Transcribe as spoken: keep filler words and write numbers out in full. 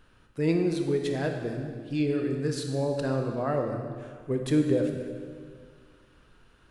Things which had been, here in this small town of Ireland, were too definite.